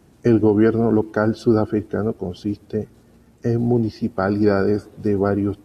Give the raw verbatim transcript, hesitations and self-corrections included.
El gobierno local sudafricano consiste en municipalidades de varios